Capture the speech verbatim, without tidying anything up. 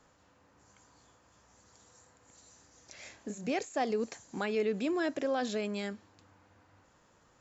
сбер салют мое любимое приложение